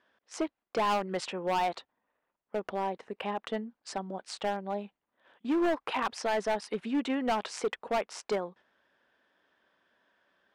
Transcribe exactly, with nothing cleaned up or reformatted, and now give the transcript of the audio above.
"Sit down, Mister Wyatt," replied the captain, somewhat sternly. "You will capsize us if you do not sit quite still."